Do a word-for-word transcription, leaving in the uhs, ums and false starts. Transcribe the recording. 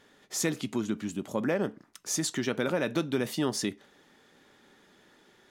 Celle qui pose le plus de problèmes, c'est ce que j'appellerais la dot de la fiancée.